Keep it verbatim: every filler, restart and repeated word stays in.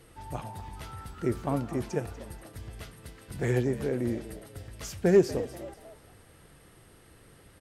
Wow, they found it just very, very special.